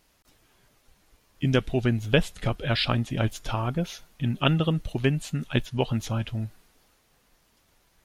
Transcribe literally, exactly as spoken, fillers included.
In der Provinz Westkap erscheint sie als Tages-, in anderen Provinzen als Wochenzeitung.